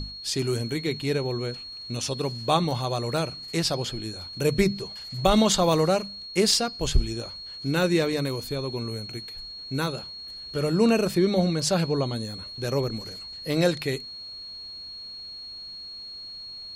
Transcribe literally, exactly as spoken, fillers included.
Si Luis Enrique quiere volver, nosotros vamos a valorar esa posibilidad. Repito, vamos a valorar esa posibilidad. Nadie había negociado con Luis Enrique, nada. Pero el lunes recibimos un mensaje por la mañana de Robert Moreno, en el que